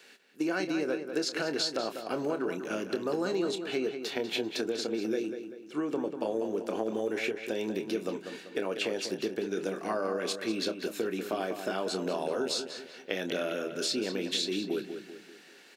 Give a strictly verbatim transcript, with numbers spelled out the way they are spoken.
the idea that this kind of stuff, I'm wondering, uh, do millennials pay attention to this? I mean, they threw them a bone with the home ownership thing to give them, you know, a chance to dip into their R R S Ps up to thirty-five thousand dollars, and uh, the C M H C would